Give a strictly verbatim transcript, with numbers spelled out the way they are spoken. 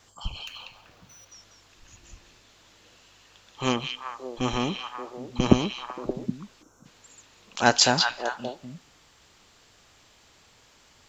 হুম হুম হুম হুম হুম, আচ্ছা